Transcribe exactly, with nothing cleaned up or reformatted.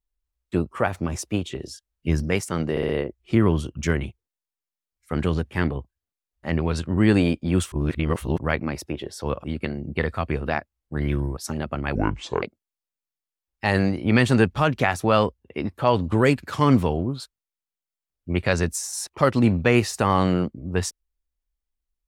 to craft my speeches is based on the hero's journey from Joseph Campbell. And it was really useful to write my speeches. So you can get a copy of that when you sign up on my website. And you mentioned the podcast. Well, it's called Great Convos because it's partly based on this